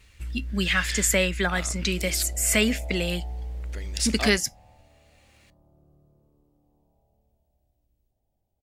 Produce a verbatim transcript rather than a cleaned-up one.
we have to save lives um, and do this safely, bring this because up.